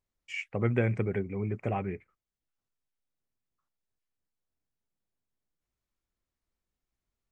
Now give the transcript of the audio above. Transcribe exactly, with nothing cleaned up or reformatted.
طب ابدأ انت بالرجل، واللي بتلعب ايه؟